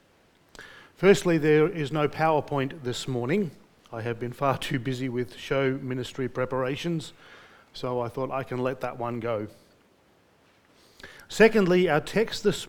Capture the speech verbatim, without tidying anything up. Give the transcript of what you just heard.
Firstly, there is no PowerPoint this morning. I have been far too busy with show ministry preparations, so I thought I can let that one go. Secondly, our text this